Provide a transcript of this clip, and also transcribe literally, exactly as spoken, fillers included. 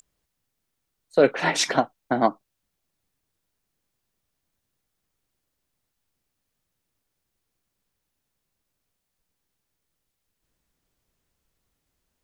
それくらいしか、あの、